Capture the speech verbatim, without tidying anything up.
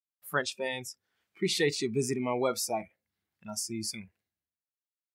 French fans, appreciate you visiting my website, and I'll see you soon.